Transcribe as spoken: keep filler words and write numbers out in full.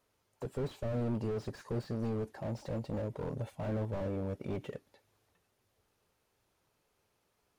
The first volume deals exclusively with Constantinople, the final volume with Egypt.